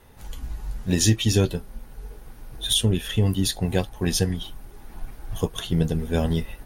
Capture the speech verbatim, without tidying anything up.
Les épisodes ! Ce sont les friandises qu'on garde pour les amis, reprit madame Vernier.